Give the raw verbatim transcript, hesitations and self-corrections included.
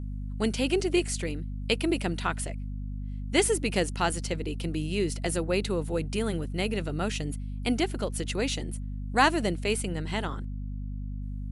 When taken to the extreme, it can become toxic. This is because positivity can be used as a way to avoid dealing with negative emotions in difficult situations, rather than facing them head-on.